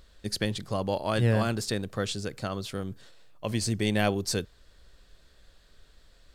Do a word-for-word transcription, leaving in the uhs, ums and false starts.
expansion club. I yeah. I understand the pressures that comes from obviously being able to